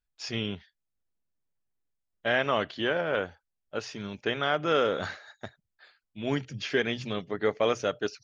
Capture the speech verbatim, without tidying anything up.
sim. É, não, aqui é assim, não tem nada muito diferente não, porque eu falo assim, a pessoa